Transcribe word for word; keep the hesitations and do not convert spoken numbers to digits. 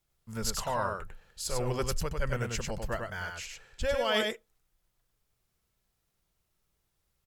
this card. So, so let's, let's put, put them in a triple threat match. Jay White